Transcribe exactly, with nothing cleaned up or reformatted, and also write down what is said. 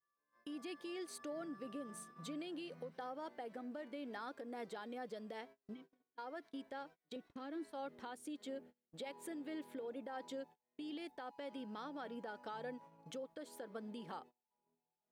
इजेकील stone Wiggins, जिनेंगी Ottawa पैगंबर दे नांऽ कन्नै जानेआ जंदा ऐ, ने दावत कीता जे ठारां सौ ठासी च जैक्सनविल, फ्लोरिडा च पीले तापै दी महामारी दा कारण जोतश सरबंधी हा।